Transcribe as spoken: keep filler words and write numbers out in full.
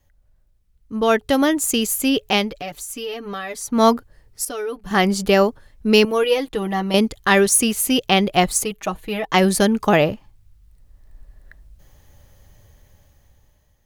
বৰ্তমান C C and F C March mug স্বৰূপ Bhanjdeo memorial tournament আৰু C C and F C ট্ৰফীৰ আয়োজন কৰে।